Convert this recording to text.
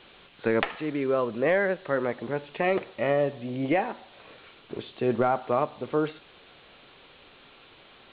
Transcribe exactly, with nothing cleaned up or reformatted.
So I got the J B Weld in there as part of my compressor tank, and yeah, just to wrap up the first